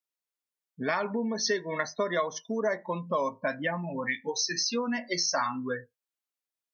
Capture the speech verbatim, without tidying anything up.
L'album segue una storia oscura e contorta di amore, ossessione e sangue.